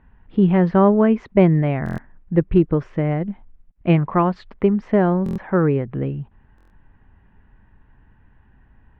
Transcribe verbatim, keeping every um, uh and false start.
"He has always been there," the people said, and crossed themselves hurriedly.